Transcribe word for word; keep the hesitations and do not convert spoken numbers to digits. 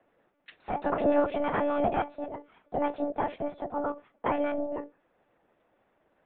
Cette opinion généralement négative de Macintosh n'est cependant pas unanime.